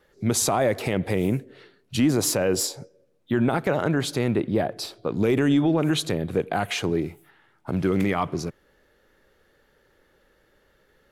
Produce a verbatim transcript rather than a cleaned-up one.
Messiah campaign, Jesus says, you're not going to understand it yet, but later you will understand that actually I'm doing the opposite.